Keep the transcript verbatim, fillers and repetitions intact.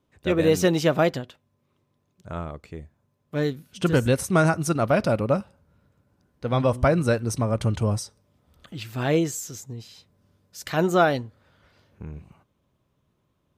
Da ja, aber der ist ja nicht erweitert. Ah, okay. Weil Stimmt, beim letzten Mal hatten sie ihn erweitert, oder? Da waren wir auf beiden Seiten des Marathontors. Ich weiß es nicht. Es kann sein. Hm.